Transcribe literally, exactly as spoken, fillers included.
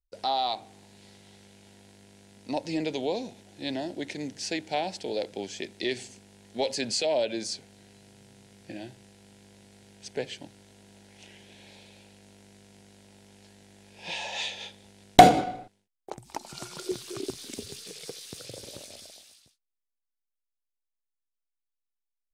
are not the end of the world, you know. We can see past all that bullshit if what's inside is, you know, special.